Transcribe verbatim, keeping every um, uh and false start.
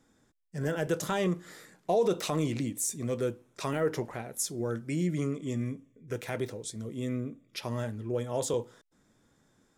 And then at the time, all the Tang elites, you know, the Tang aristocrats were living in the capitals, you know, in Chang'an and Luoyang, also